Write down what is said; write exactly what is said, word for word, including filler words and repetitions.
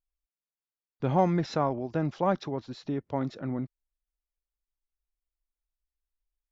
The harm missile will then fly towards the steer point and when